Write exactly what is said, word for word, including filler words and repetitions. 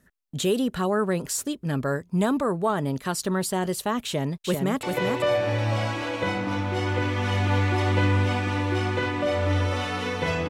J D Power ranks Sleep Number number one in customer satisfaction with Matt with Matt.